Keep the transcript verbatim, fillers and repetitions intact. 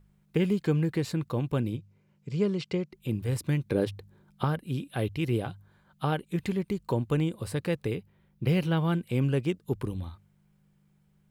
Telecommunication company, real estate investment trust R E I T ᱨᱮᱭᱟᱜ ᱟᱨ utility company ᱟᱥᱚᱠᱟᱭᱛᱮ ᱰᱷᱮᱨ ᱞᱟᱵᱷᱟᱱ ᱮᱢ ᱞᱟᱹᱜᱤᱫ ᱩᱯᱨᱩᱢᱟ ᱾